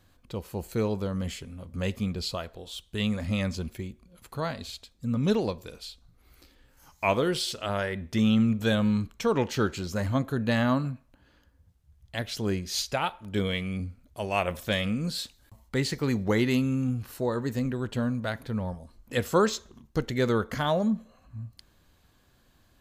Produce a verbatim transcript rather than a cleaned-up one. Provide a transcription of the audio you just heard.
to fulfill their mission of making disciples, being the hands and feet of Christ in the middle of this. Others, I deemed them turtle churches. They hunkered down, actually stopped doing a lot of things, basically waiting for everything to return back to normal. At first, put together a column